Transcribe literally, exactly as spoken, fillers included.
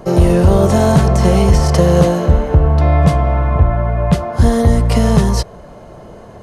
You're all that tasted.